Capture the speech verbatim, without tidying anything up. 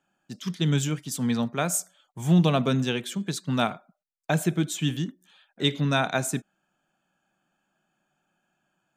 si toutes les mesures qui sont mises en place vont dans la bonne direction, puisqu'on a assez peu de suivi et qu'on a assez